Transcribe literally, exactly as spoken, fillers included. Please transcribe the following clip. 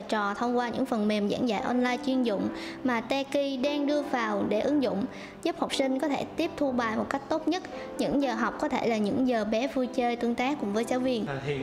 trò thông qua những phần mềm giảng dạy online chuyên dụng mà Teki đang đưa vào để ứng dụng, giúp học sinh có thể tiếp thu bài một cách tốt nhất. Những giờ học có thể là những giờ bé vui chơi tương tác cùng với giáo viên.